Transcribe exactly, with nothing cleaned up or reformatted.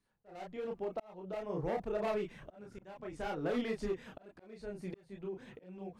તલાટીઓનું પોતાના હોદ્દાનો રોફ દબાવી અને સીધા પૈસા લઈ લે છે અને કમિશન સીધે સીધું એમનું